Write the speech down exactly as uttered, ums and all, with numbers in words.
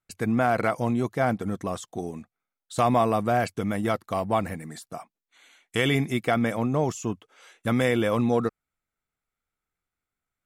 määrä on jo kääntynyt laskuun. Samalla väestömme jatkaa vanhenemista. Elinikämme on noussut ja meille on muodostunut